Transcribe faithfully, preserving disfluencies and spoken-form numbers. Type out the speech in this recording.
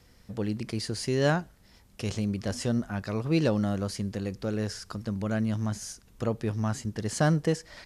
Política y Sociedad, que es la invitación a Carlos Vila, uno de los intelectuales contemporáneos más propios, más interesantes,